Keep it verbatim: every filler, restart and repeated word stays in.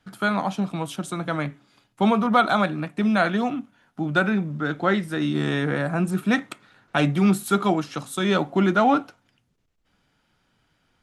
فعلا عشرة خمستاشر سنة كمان. فهم دول بقى الأمل إنك تبني عليهم بمدرب كويس زي هانز فليك، هيديهم الثقة والشخصية وكل دوت.